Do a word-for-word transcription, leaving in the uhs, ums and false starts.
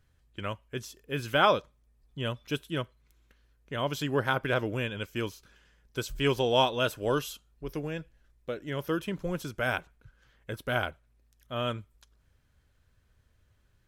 you know, it's it's valid. You know, just, you know, you know, obviously we're happy to have a win, and it feels, this feels a lot less worse with the win. But, you know, thirteen points is bad. It's bad. Um,